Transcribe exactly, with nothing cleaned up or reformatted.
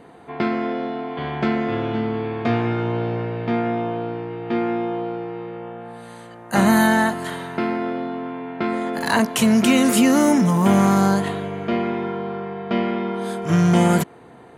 I, I can give you more, more.